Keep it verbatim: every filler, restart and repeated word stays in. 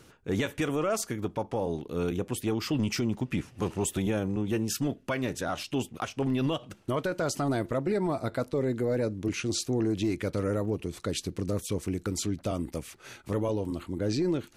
Я в первый раз, когда попал, я просто я ушел, ничего не купив. Просто я, ну, я не смог понять, а что, а что мне надо. Но вот это основная проблема, о которой говорят большинство людей, которые работают в качестве продавцов или консультантов в рыболовных магазинах.